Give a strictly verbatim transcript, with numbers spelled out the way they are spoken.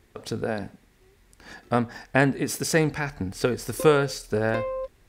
up to there. Um, and it's the same pattern. So it's the first there,